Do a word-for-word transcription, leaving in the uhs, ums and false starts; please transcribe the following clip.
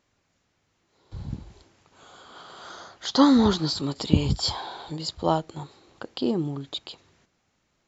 что можно смотреть бесплатно какие мультики